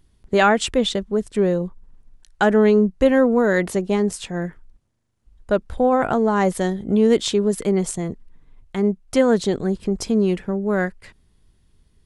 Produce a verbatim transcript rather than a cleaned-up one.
The archbishop withdrew, uttering bitter words against her. But poor Eliza knew that she was innocent, and diligently continued her work.